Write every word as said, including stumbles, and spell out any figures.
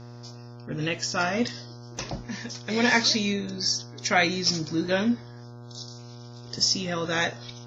for the next side. I'm going to actually use try using glue gun to see how that